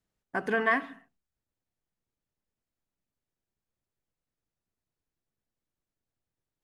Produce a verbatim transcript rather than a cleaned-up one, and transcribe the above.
¿A tronar?